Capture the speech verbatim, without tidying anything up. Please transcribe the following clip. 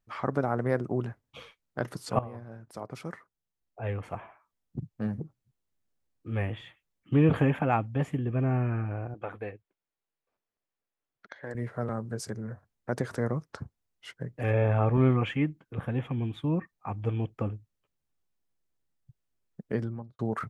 الحرب العالمية الأولى اه، ألف وتسعمية وتسعتاشر. ايوه صح. مم. ماشي. مين الخليفة العباسي اللي بنى بغداد؟ خليفة العباس ال- هات اختيارات. مش فاكر. آه هارون الرشيد، الخليفة منصور، عبد المطلب. المنصور.